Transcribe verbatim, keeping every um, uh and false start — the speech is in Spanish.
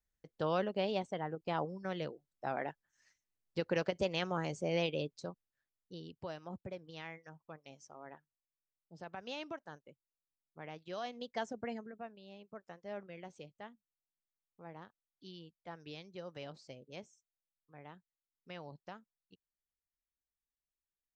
todo lo que es y hacer algo que a uno le gusta, ¿verdad? Yo creo que tenemos ese derecho y podemos premiarnos con eso, ¿verdad? O sea, para mí es importante, ¿verdad? Yo en mi caso, por ejemplo, para mí es importante dormir la siesta, ¿verdad? Y también yo veo series, ¿verdad? Me gusta.